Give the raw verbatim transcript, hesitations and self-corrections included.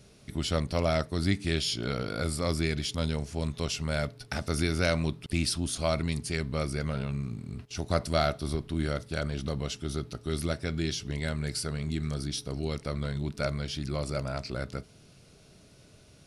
találkozik, és ez azért is nagyon fontos, mert hát azért az elmúlt tíz-húsz-harminc évben azért nagyon sokat változott Újhartyán és Dabas között a közlekedés. Még emlékszem, én gimnazista voltam, de még utána is így lazán át lehetett